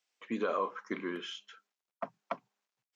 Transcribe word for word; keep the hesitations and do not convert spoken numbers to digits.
wieder aufgelöst.